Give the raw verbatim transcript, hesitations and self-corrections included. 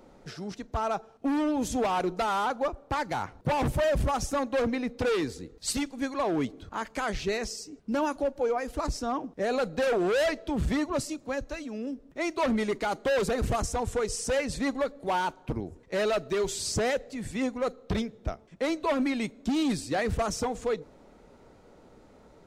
justo para o usuário da água pagar. Qual foi a inflação de dois mil e treze? cinco vírgula oito. A CAGES não acompanhou a inflação. Ela deu oito vírgula cinquenta e um. Em dois mil e quatorze, a inflação foi seis vírgula quatro. Ela deu sete vírgula trinta. Em dois mil e quinze, a inflação foi